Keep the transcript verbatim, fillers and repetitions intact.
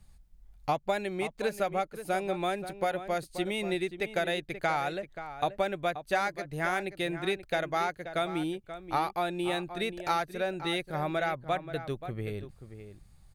अपन मित्रसभक संग मंच पर पश्चिमी नृत्य करैत काल अपन बच्चाक ध्यान केंद्रित करबाक कमी आ अनियंत्रित आचरण देखि हमरा बड्ड दुख भेल।